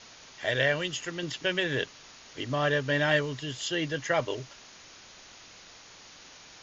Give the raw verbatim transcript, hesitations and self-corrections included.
Had our instruments permitted it, we might have been able to see the trouble